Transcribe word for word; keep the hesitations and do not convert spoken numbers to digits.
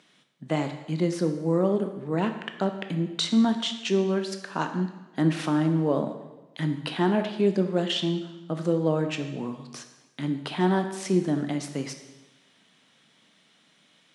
that it is a world wrapped up in too much jewelers' cotton and fine wool, and cannot hear the rushing of the larger worlds, and cannot see them as they